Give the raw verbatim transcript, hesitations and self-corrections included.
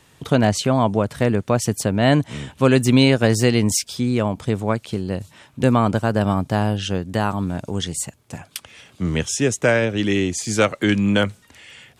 D'autres nations emboîteraient le pas cette semaine. Mmh. Volodymyr Zelensky, on prévoit qu'il demandera davantage d'armes au G sept. Merci Esther, il est six heures une.